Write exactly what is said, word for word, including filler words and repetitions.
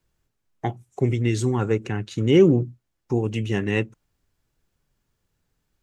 en combinaison avec un kiné ou pour du bien-être.